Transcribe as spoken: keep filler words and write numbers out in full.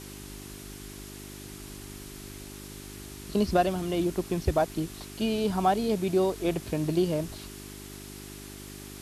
लेकिन इस बारे में हमने यूट्यूब टीम से बात की कि हमारी यह वीडियो एड फ्रेंडली है।